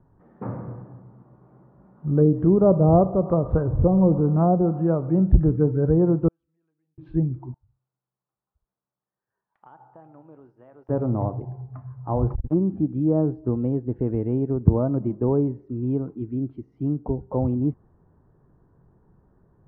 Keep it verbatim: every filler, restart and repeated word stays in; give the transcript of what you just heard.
Leitura da ata da sessão ordinária, dia vinte de fevereiro de dois mil e vinte e cinco. Ata número zero zero nove. Aos vinte dias do mês de fevereiro do ano de dois mil e vinte e cinco, com início